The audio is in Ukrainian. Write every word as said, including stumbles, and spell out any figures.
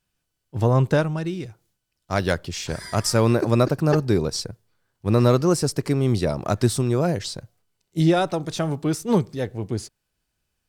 Волонтер Марія. А як іще? А це вона, вона так народилася. Вона народилася з таким ім'ям. А ти сумніваєшся? І я там почав виписувати, ну, як виписувати.